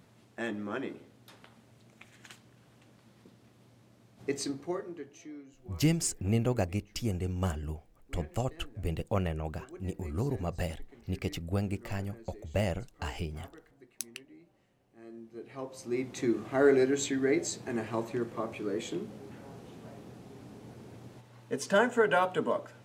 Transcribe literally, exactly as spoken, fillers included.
and money. It's important to choose one. James nindoga gi tiende malo, to thot bende onenoga ni oloro maber nikech gwengi kanyo ok ber ahinya. And that helps lead to higher literacy rates and a healthier population. It's time for Adopt a Book.